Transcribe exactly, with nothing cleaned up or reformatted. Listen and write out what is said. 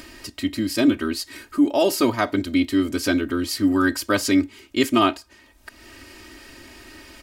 to two senators, who also happened to be two of the senators who were expressing, if not